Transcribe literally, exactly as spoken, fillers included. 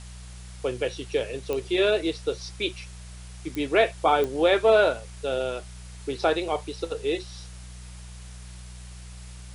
for investiture. And so here is the speech to be read by whoever the presiding officer is.